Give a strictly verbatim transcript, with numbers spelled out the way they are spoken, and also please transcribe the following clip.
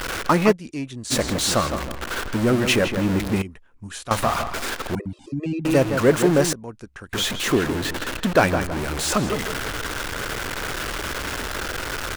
I had the agent's second son, the younger chap we nicknamed Mustafa, when he made that dreadful mess about the Turkish securities, to dine with me on Sunday.